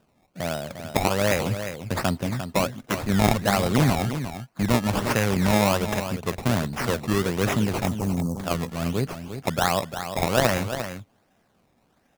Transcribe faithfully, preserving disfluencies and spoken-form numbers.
uh, ballet or something, but if you're not a ballerina, you don't necessarily know all the technical terms. So if you were to listen to something in your target language about ballet,